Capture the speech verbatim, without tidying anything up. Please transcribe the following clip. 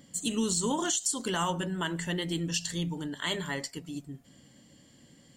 Es ist illusorisch zu glauben, man könne den Bestrebungen Einhalt gebieten.